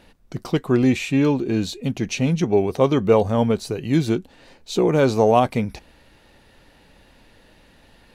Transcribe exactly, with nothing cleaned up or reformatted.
The click release shield is interchangeable with other Bell helmets that use it, so it has the locking